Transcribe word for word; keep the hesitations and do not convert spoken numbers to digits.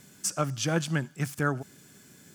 of judgment if there were.